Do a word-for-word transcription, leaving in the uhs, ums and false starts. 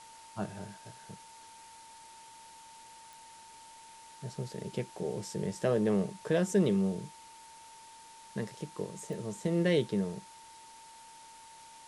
はいはいはいはい。いやそうですね。結構おすすめです。多分でも、クラスにも、なんか結構せ、仙台駅の